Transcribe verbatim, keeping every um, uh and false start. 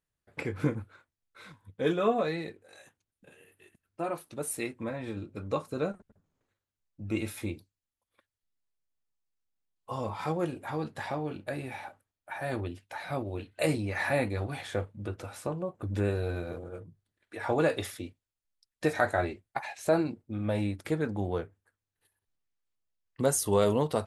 اللي هو ايه، تعرف بس ايه تمانج الضغط ده بإفيه. اه، حاول حاول تحاول اي ح... حاول تحول اي حاجة وحشة بتحصل لك ب... بيحولها إفيه، تضحك عليه احسن ما يتكبت جواه. بس ونقطة